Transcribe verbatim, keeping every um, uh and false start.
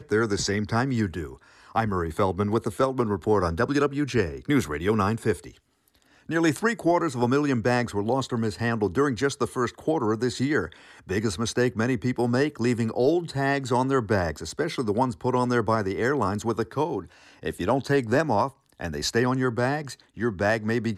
there the same time you do. I'm Murray Feldman with the Feldman Report on W W J News Radio nine fifty. Nearly three quarters of a million bags were lost or mishandled during just the first quarter of this year. Biggest mistake many people make, leaving old tags on their bags, especially the ones put on there by the airlines with a code. If you don't take them off and they stay on your bags, your bag may be